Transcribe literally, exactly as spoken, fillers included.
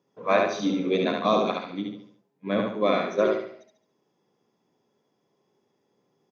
bakiriwe na Al Ahly nyuma yo kubanza